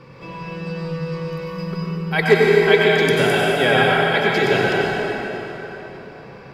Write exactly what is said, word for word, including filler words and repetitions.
I could, I could do that, yeah, I could do that.